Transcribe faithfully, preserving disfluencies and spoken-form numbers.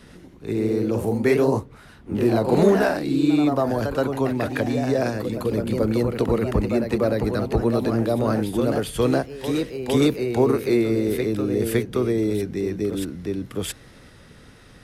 eh, los bomberos de la comuna, y vamos a estar con mascarillas y con equipamiento correspondiente para que tampoco no tengamos a ninguna persona que por eh, el efecto de, de, del, del proceso